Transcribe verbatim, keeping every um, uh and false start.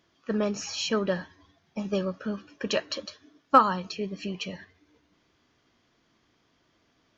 the men's shoulder, and they were both projected far into the future.